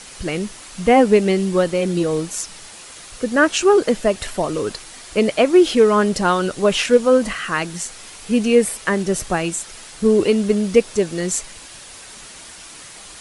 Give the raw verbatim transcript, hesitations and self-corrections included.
discipline, their women were their mules. The natural effect followed. In every Huron town were shriveled hags, hideous and despised, who in vindictiveness